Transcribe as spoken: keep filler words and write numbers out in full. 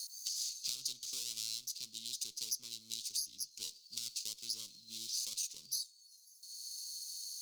Patented proto-nouns can be used to replace many matrices, but not to represent new frustums.